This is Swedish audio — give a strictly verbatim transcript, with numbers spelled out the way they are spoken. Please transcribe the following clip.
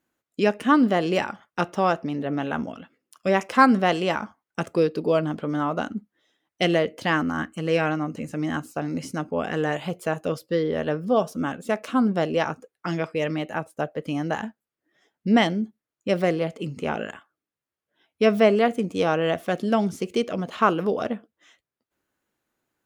jag kan välja att ta ett mindre mellanmål. Och jag kan välja att gå ut och gå den här promenaden. Eller träna, eller göra någonting som min ätstörning lyssnar på. Eller hetsäta och spy, eller vad som helst. Så jag kan välja att engagera mig i ett ätstört beteende. Men jag väljer att inte göra det. Jag väljer att inte göra det för att långsiktigt om ett halvår.